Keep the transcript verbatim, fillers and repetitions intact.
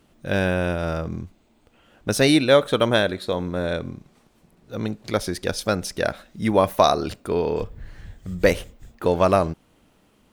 Eh, men sen gillar jag också de här liksom eh, de klassiska svenska Johan Falk och Beck och Wallander.